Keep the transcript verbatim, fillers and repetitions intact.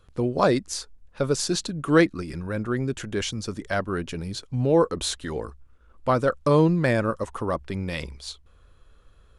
The whites have assisted greatly in rendering the traditions of the Aborigines more obscure by their own manner of corrupting names.